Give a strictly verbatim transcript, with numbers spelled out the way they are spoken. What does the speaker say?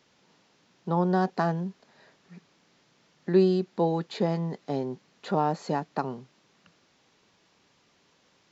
Lorna Tan Lui Pao Chuen and Chau Sik Ting